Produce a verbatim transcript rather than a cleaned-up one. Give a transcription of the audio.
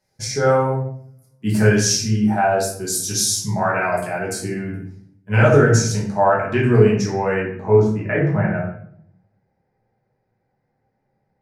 show because she has this just smart aleck attitude. And another interesting part, I did really enjoy Pose the Eggplant